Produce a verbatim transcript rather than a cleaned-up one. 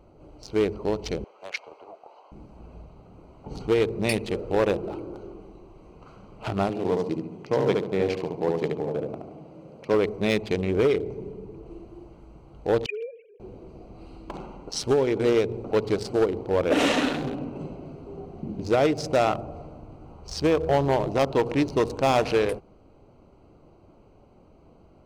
Svijet hoće nešto drugo. Svijet neće poredak. A nažalost i čovjek teško hoće poredak. Čovjek neće ni red. Hoće svoj red, hoće svoj poredak. Zaista sve ono, zato Hristos kaže